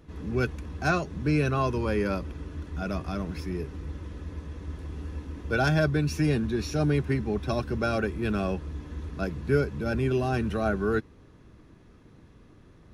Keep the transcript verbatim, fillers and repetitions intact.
without being all the way up, I don't I don't see it. But I have been seeing just so many people talk about it, you know, like, do it, do I need a line driver?